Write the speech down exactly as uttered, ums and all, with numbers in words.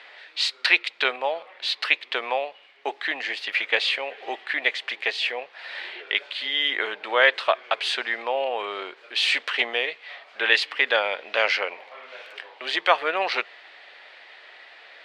strictement, strictement aucune justification, aucune explication et qui euh, doit être absolument euh, supprimée de l'esprit d'un, d'un jeune. Nous y parvenons, je